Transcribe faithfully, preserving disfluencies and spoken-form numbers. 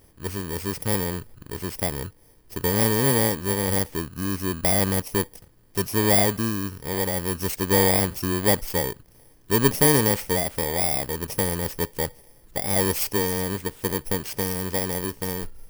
This is, this is coming. This is coming. To go on the internet, you're gonna have to use your biometric digital I D or whatever just to go on to your website. They've been training us for that for a while. They've been training us with the, the iris scans, the fingerprint scans, and everything.